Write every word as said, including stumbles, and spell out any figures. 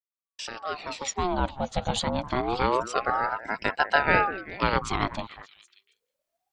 Fasismoen gorputzeko sainetan erabiltzeko praketa eta erabatze batean.